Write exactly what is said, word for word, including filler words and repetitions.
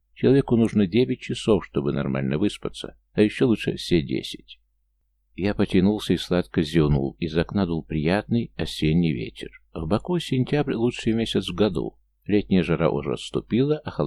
Человеку нужно девять часов, чтобы нормально выспаться, а еще лучше все десять. Я потянулся и сладко зевнул. Из окна дул приятный осенний ветер. В Баку сентябрь — лучший месяц в году. Летняя жара уже отступила, а